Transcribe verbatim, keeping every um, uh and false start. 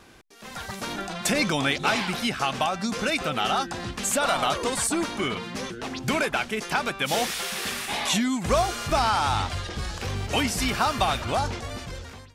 手ごね合いびきハンバーグプレートならサラダとスープどれだけ食べてもキューロッパー。おいしいハンバーグは